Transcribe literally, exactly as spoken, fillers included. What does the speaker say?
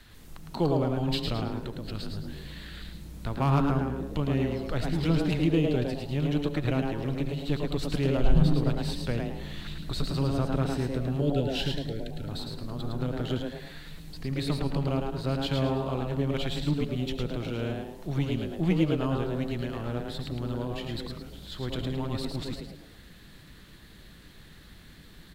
kovové monštra, je to úžasné. Tá váha tam úplne, aj už len z tých videí to je cítiť, nielen, že to keď hráte, už len keď vidíte, ako to strieľa, že vás to vráti späť, ako sa to celé zatrasie, ten model, všetko je to krásne, to naozaj zodera, takže s tým by som potom rád začal, ale nebudem radšej slúbiť nič, pretože uvidíme, uvidíme naozaj, uvidíme, ale rád by som tomu venoval určite svoj čas minimálne skúsiť.